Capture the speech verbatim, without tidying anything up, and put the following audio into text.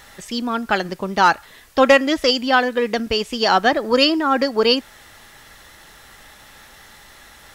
சீமான் கலந்து கொண்டார். தொடர்ந்து செய்தியாளர்களிடம் பேசிய அவர், ஒரே நாடு ஒரே